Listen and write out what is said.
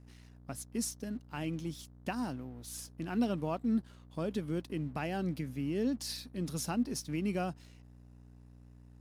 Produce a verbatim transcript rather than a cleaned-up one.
Was ist denn eigentlich da los? In anderen Worten, heute wird in Bayern gewählt. Interessant ist weniger,